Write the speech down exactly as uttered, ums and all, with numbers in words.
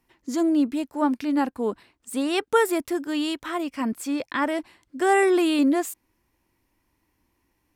जोंनि भेकुवाम क्लिनारखौ जेबो जेथो गैयै फारिखान्थि आरो गोरलैयैनो